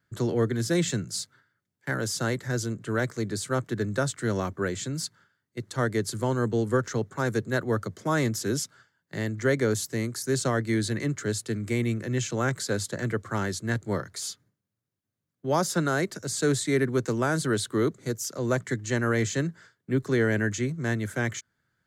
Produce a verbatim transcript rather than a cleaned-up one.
organizations. Parasite hasn't directly disrupted industrial operations. It targets vulnerable virtual private network appliances, and Dragos thinks this argues an interest in gaining initial access to enterprise networks. Wassonite, associated with the Lazarus Group, hits electric generation, nuclear energy, manufacturing,